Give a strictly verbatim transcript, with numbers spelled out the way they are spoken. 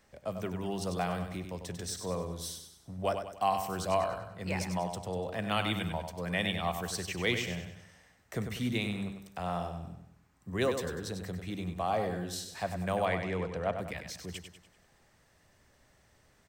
of the rules allowing people to disclose what offers are in yeah. these multiple, and not even multiple, in any offer situation, competing um, realtors and competing buyers have no idea what they're up against, which